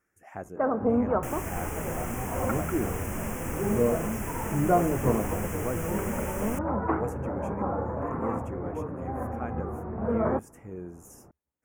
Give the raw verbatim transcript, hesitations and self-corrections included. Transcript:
has it. 이따가 공기 없어? 분당에서는 he wasn't Jewish anymore. He is Jewish, and they've kind of used his